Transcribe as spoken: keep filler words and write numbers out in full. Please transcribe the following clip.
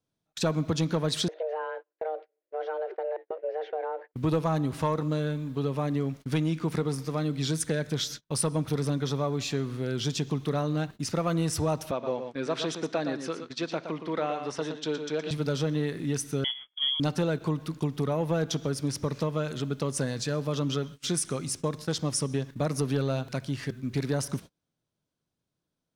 Chciałbym podziękować wszystkim za trud włożony w ten zeszły rok. W budowaniu formy, budowaniu wyników, reprezentowaniu Giżycka, jak też osobom, które zaangażowały się w życie kulturalne. I sprawa nie jest łatwa, bo zawsze jest pytanie, co, gdzie ta kultura, w zasadzie czy, czy jakieś wydarzenie jest na tyle kultu, kulturowe, czy powiedzmy sportowe, żeby to oceniać. Ja uważam, że wszystko i sport też ma w sobie bardzo wiele takich pierwiastków,